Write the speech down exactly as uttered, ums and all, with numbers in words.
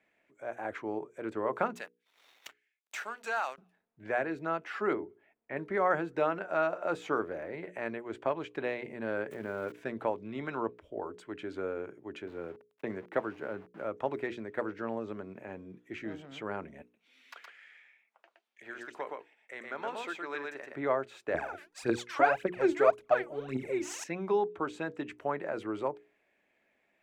uh, actual editorial content. Turns out that is not true. N P R has done a, a survey, and it was published today in a in a thing called Nieman Reports, which is a which is a thing that covers a, a publication that covers journalism and, and issues mm-hmm. surrounding it. Here's, Here's the quote. quote. A memo circulated to N P R staff says traffic has dropped by only a single percentage point as a result